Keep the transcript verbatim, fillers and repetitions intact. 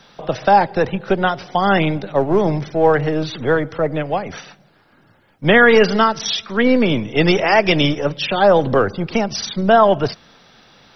the fact that he could not find a room for his very pregnant wife. Mary is not screaming in the agony of childbirth. You can't smell the